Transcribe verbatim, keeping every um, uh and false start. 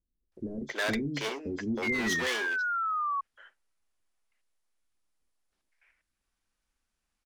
Clark, Clark Kent, Kent o Bruce Wayne.